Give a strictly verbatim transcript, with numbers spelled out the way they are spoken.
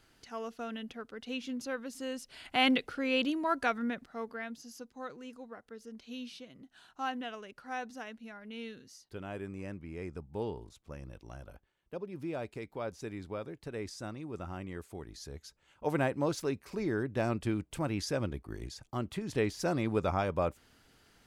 telephone interpretation services, and creating more government programs to support legal representation. I'm Natalie Krebs, I P R News. Tonight in the N B A, the Bulls play in Atlanta. W V I K Quad Cities weather, today sunny with a high near forty-six. Overnight mostly clear down to twenty-seven degrees. On Tuesday, sunny with a high about